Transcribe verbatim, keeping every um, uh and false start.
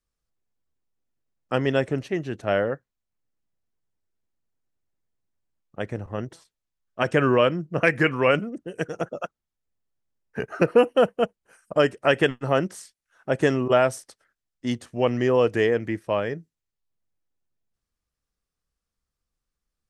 I mean, I can change a tire. I can hunt. I can run. I can run. Like I can hunt. I can last eat one meal a day and be fine.